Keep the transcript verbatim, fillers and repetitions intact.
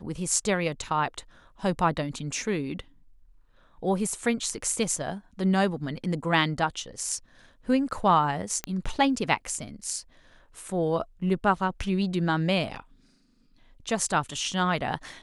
with his stereotyped "hope I don't intrude," or his French successor, the nobleman in The Grand Duchess, who inquires in plaintive accents for "le parapluie de ma mère." Just after Schneider,